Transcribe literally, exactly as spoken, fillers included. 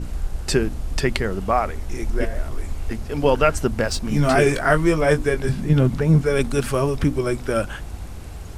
to take care of the body. Exactly. It, it, well, that's the best meat. You know, I, I realize that, you know, things that are good for other people, like the